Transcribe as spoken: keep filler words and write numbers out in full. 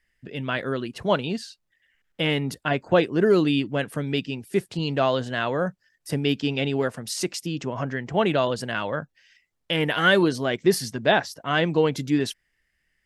in my early twenties. And I quite literally went from making fifteen dollars an hour to making anywhere from sixty to one hundred twenty dollars an hour. And I was like, this is the best. I'm going to do this